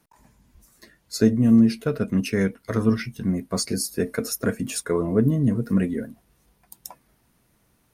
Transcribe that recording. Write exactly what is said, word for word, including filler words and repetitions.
Соединенные Штаты отмечают разрушительные последствия катастрофического наводнения в этом регионе.